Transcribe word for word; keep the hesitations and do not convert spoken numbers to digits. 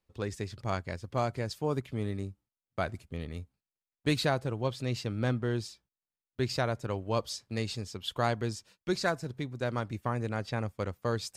PlayStation Podcast, a podcast for the community, by the community. Big shout out to the Whoops Nation members. Big shout out to the Whoops Nation subscribers. Big shout out to the people that might be finding our channel for the first